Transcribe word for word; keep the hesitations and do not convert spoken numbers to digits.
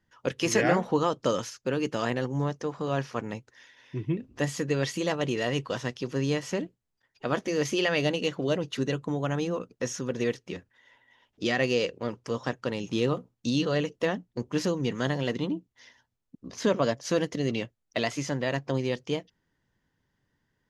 Porque eso lo ¿Ya? hemos jugado todos. Creo que todos en algún momento hemos jugado al Fortnite. Ujú. Entonces, de por sí, la variedad de cosas que podía hacer. Aparte de por sí, la mecánica de jugar un shooter como con amigos es súper divertido. Y ahora que, bueno, puedo jugar con el Diego y con el Esteban, incluso con mi hermana, con la Trini, súper bacán, súper entretenido. La season de ahora está muy divertida.